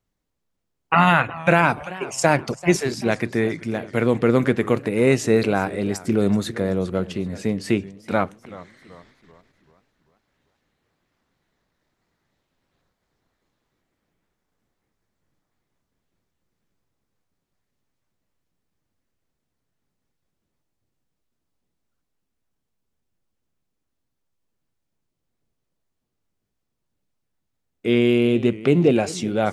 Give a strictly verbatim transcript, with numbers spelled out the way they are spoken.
Ah, trap, exacto. Esa es la que te, la- perdón, perdón que te corte. Ese es la, el estilo de música de los gauchines. Sí, sí, trap. Eh, depende de la ciudad.